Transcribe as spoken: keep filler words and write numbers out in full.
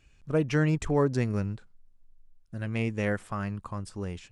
But I journeyed towards England, and I may there find consolation.